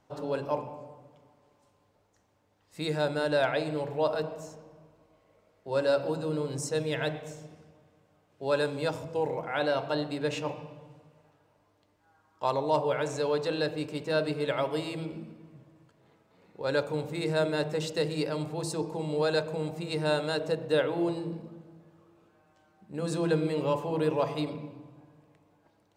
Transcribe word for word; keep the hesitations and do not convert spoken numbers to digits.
والأرض فيها ما لا عين رأت ولا أذن سمعت ولم يخطر على قلب بشر. قال الله عز وجل في كتابه العظيم: ولكم فيها ما تشتهي أنفسكم ولكم فيها ما تدعون نزلا من غفور رحيم.